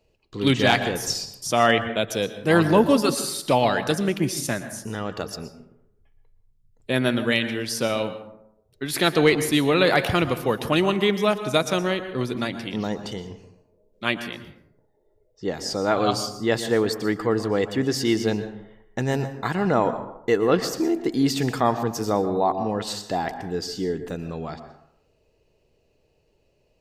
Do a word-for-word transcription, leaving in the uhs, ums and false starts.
Blue, Blue Jackets. Jackets. Sorry, that's it. Their logo's a star. It doesn't make any sense. No, it doesn't. And then the Rangers, so we're just going to have to wait and see. What did I, I counted before? twenty-one games left? Does that sound right? Or was it nineteen? nineteen. nineteen. Yes, so that was, yesterday was three quarters away through the season. And then, I don't know, it looks to me like the Eastern Conference is a lot more stacked this year than the West.